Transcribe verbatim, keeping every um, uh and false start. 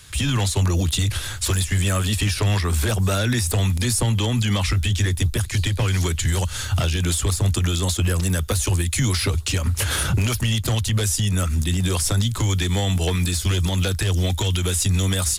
pied de l'ensemble routier. S'en est suivi un vif échange verbal et c'est en descendant du marchepied qu'il a été percuté par une voiture. Âgé de soixante-deux ans, ce dernier n'a pas survécu au choc. Neuf militants anti-bassines, des leaders syndicaux, des membres des soulèvements de la terre ou encore de Bassines Non Merci